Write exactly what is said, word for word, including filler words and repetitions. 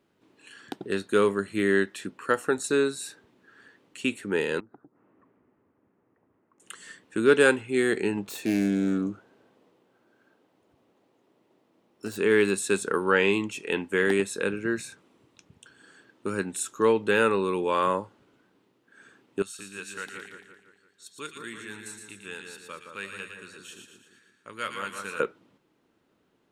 is go over here to Preferences, Key Command. If you go down here into this area that says Arrange and Various Editors, go ahead and scroll down a little while. You'll see this right here. Split Regions Events by Playhead Position. I've got mine set up